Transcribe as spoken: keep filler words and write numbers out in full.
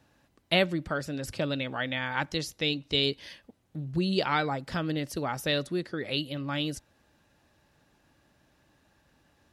every person is killing it right now. I just think that we are like coming into ourselves. We're creating lanes.